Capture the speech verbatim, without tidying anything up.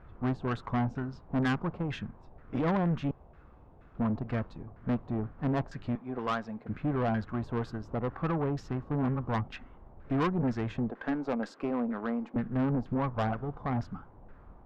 resource classes, and applications. The O M G one to get to, make do, and execute utilizing computerized resources that are put away safely on the blockchain. The organization depends on a scaling arrangement known as more viable plasma.